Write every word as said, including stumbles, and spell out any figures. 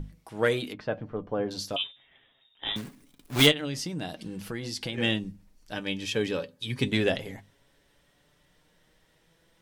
great, accepting for the players and stuff. And we hadn't really seen that, and Freese came yeah. in. I mean, just shows you like you can do that here.